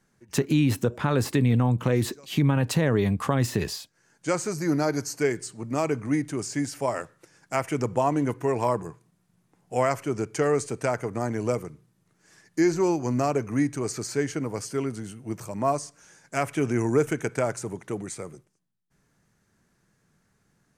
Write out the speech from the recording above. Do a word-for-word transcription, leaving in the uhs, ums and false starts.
to ease the Palestinian enclave's humanitarian crisis. Just as the United States would not agree to a ceasefire after the bombing of Pearl Harbor or after the terrorist attack of nine eleven, Israel will not agree to a cessation of hostilities with Hamas after the horrific attacks of October seventh.